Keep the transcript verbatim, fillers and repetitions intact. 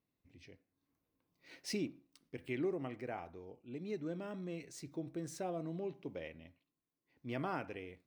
semplice. Sì, perché loro malgrado le mie due mamme si compensavano molto bene. Mia madre,